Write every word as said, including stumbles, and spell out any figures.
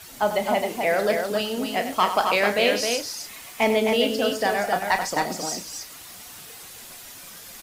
of the heavy, heavy airlift, airlift wing, wing at Papa, Papa Air Base, Air Base and the and NATO, NATO Center, Center of Excellence. Excellence.